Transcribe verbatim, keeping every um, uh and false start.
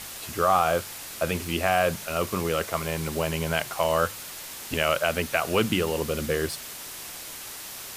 to drive. I think if you had an open wheeler coming in and winning in that car, you know, I think that would be a little bit embarrassing.